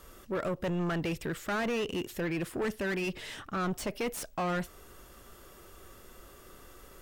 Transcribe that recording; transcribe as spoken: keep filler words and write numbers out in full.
We're open Monday through Friday, eight thirty to four thirty. Um, tickets are